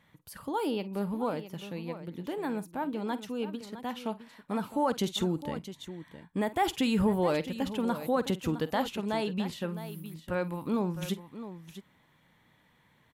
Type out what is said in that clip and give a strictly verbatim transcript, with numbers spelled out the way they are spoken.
В психології якби говориться, що якби людина насправді вона чує більше те, що вона хоче чути. Не те, що їй говорять, а те, що вона хоче чути, те, що в неї більше в, ну, в житті.